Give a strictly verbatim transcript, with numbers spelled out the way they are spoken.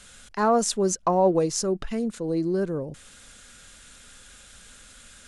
Alice was always so painfully literal.